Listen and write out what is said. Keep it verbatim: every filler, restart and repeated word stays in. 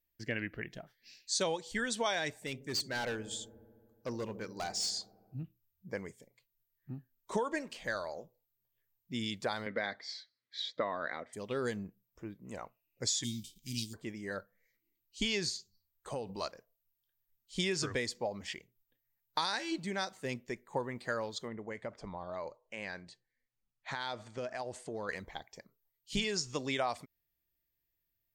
is going to be pretty tough. So here's why I think this matters a little bit less mm-hmm. than we think. Mm-hmm. Corbin Carroll, the Diamondbacks star outfielder and, you know, assumed Rookie of the Year, he is cold-blooded. He is True. a baseball machine. I do not think that Corbin Carroll is going to wake up tomorrow and have the L four impact him. He is the leadoff